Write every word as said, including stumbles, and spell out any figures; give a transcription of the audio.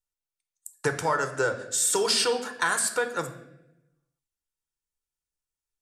They're part of the social aspect of